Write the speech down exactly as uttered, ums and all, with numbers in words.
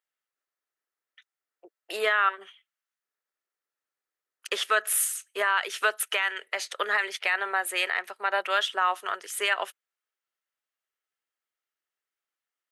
Ja, ich würde es, ja, ich würde es gern, echt unheimlich gerne mal sehen, einfach mal da durchlaufen und ich sehe oft